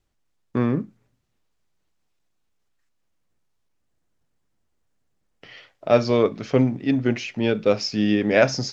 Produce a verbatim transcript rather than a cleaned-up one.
Mhm. Also von ihnen wünsche ich mir, dass sie mir erstens